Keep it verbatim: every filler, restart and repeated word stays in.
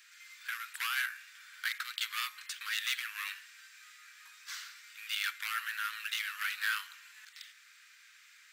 I require. I could give up to my living room in the apartment I'm living right now.